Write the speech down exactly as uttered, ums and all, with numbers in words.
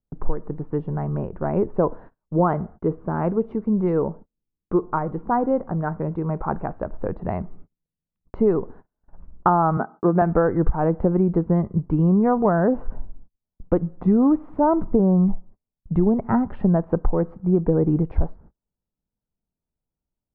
support the decision I made, right? So one, decide what you can do. I decided I'm not going to do my podcast episode today. Two, um, remember your productivity doesn't deem your worth, but do something, do an action that supports the ability to trust